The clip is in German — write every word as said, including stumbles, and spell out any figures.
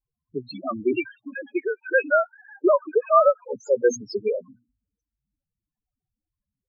Die am wenigsten entwickelten Länder laufen Gefahr, davon vergessen zu werden.